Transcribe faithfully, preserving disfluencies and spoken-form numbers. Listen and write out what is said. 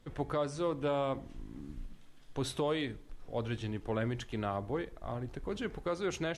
Pokazao da postoji određeni polemički naboj, ali takođe je pokazao još nešto